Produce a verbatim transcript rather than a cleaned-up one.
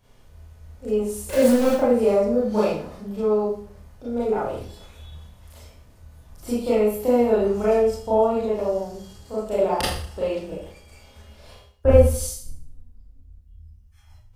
Es, eso me parecía es muy bueno, yo me la vi. Si quieres te doy un breve spoiler o, o te la puedes ver. Pues